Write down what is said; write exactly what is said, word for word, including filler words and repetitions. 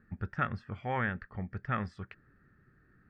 kompetens. För har jag inte kompetens så